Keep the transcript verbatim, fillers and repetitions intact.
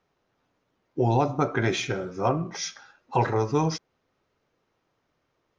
Olot va créixer, doncs, als redós